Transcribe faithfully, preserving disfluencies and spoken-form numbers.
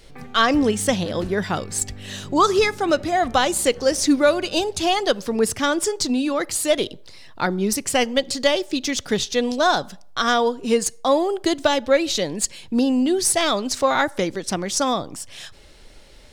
I'm Lisa Hale, your host. We'll hear from a pair of bicyclists who rode in tandem from Wisconsin to New York City. Our music segment today features Christian Love, how his own good vibrations mean new sounds for our favorite summer songs.